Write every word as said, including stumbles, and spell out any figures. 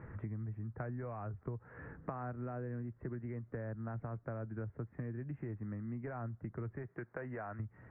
che invece in taglio alto parla delle notizie politiche interne, salta la detassazione tredicesima, immigranti, Crosetto e Tajani